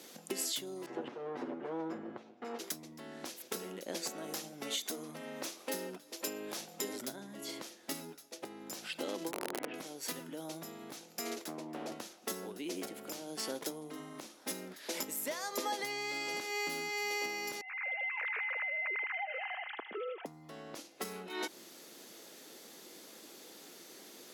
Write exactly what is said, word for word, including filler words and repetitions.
Без чувства, что влюблен в прелестную мечту, без знать, что буду ослеплен, увидев красоту земли.